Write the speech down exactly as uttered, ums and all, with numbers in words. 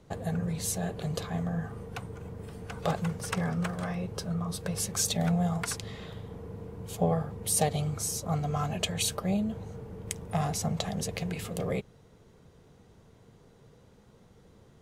and reset and timer buttons here on the right, and most basic steering wheels for settings on the monitor screen. Uh, sometimes it can be for the radio.